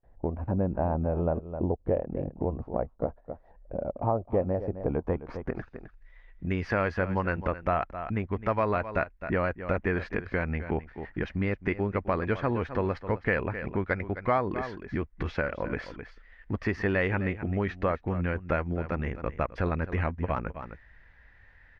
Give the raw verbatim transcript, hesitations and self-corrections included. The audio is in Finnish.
kun hänen äänellä lukee niin kuin vaikka hankkeen esittelytekstin. Niin se on semmoinen tota, niin kuin tavallaan, että joo, että tietysti että niin kuin, jos miettii kuinka paljon, jos haluaisi tuollaista kokeilla, niin kuinka niin kuin kallis juttu se olisi. Mutta siis sille ihan niin kuin muistoa kunnioittaa ja muuta, niin tota, sellainen ihan vaan, että